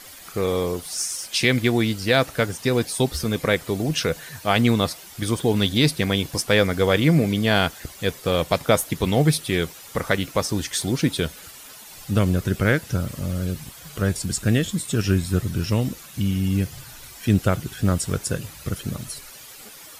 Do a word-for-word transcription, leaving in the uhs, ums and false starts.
с чем его едят, как сделать собственный проект лучше. Они у нас, безусловно, есть, и мы о них постоянно говорим. У меня это подкаст типа новости. Проходите по ссылочке, слушайте. Да, у меня три проекта. Проект бесконечности, жизнь за рубежом и FinTarget, финансовая цель, про финансы.